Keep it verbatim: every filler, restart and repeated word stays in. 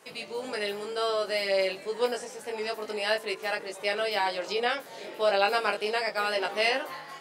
Pipi Pum, en el mundo del fútbol, no sé si has tenido oportunidad de felicitar a Cristiano y a Georgina por Alana Martina, que acaba de nacer.